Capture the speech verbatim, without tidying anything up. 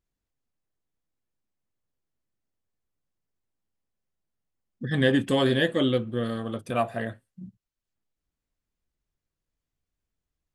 بتروح النادي بتقعد هناك ولا ب... ولا بتلعب حاجة؟